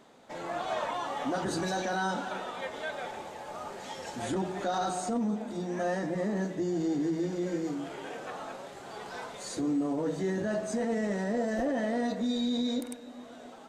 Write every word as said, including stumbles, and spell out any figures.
मैं बिस्मिल्लाह करा जो कासम की मेहंदी सुनो ये रचेगी